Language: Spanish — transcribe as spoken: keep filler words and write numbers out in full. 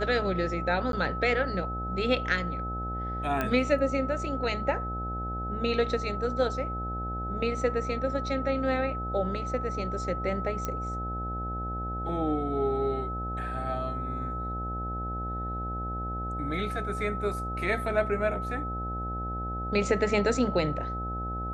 de julio, sí, estábamos mal, pero no, dije año. Ay. mil setecientos cincuenta, mil ochocientos doce, mil setecientos ochenta y nueve o mil setecientos setenta y seis. Uh, um, mil setecientos, ¿qué fue la primera opción? mil setecientos cincuenta.